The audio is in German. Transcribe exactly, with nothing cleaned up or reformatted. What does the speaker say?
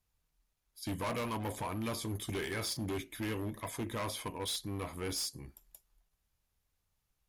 Sie war dann aber Veranlassung zu der ersten Durchquerung Afrikas von Osten nach Westen.